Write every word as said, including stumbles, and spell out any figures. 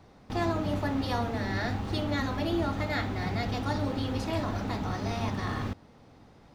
แกเรามีคนเดียวนะทีมงานเราไม่ได้เยอะขนาดนั้นนะแกก็รู้ดีไม่ใช่หรอตั้งแต่ตอนแรกอะ